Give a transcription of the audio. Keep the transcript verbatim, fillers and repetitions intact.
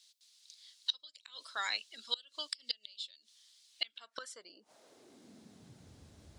Public outcry and political condemnation and publicity